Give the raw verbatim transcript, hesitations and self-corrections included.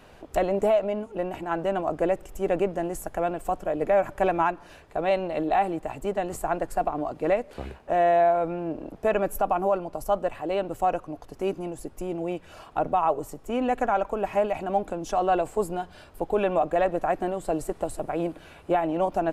الانتهاء منه، لان احنا عندنا مؤجلات كتيره جدا لسه كمان الفتره اللي جايه، وهتكلم عن كمان الاهلي تحديدا، لسه عندك سبع مؤجلات. بيراميدز طبعا هو المتصدر حاليا بفارق نقطتين اثنين وستين وأربعة وستين، لكن على كل حال احنا ممكن ان شاء الله لو فزنا في كل المؤجلات بتاعتنا نوصل ل ستة وسبعين يعني نقطه.